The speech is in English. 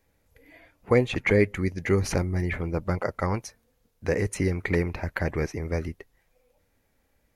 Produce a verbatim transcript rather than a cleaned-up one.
When she tried to withdraw some money from the bank account, the A T M claimed her card was invalid.